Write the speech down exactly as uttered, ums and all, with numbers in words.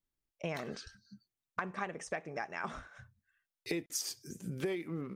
And I'm kind of expecting that now. It's they